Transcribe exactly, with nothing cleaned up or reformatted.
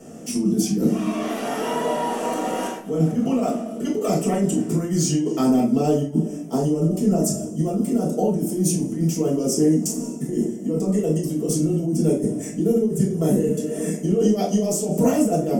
through this year. When people are people are trying to praise you and admire you, and you are looking at you are looking at all the things you've been through, and you are saying, you are talking like this because you don't know what's in you don't know what's in my head. You know, you are you are surprised that they are